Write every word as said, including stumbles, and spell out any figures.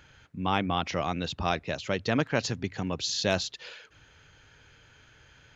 my mantra on this podcast, right? Democrats have become obsessed